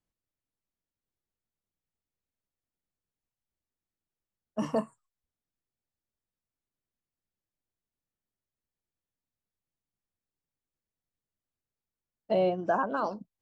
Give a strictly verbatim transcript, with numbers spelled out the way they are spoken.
É, não dá não.